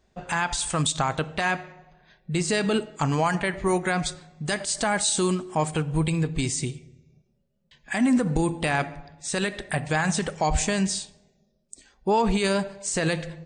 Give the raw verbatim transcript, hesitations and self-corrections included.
Apps from Startup tab. Disable unwanted programs that start soon after booting the P C. And in the Boot tab, select Advanced Options. Over here, select